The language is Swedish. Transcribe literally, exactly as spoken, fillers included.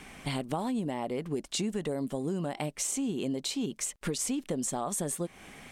had volume added with Juvederm Voluma X C in the cheeks, perceived themselves as look